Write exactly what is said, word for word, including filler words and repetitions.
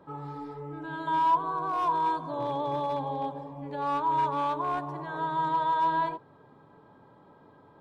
Blago dat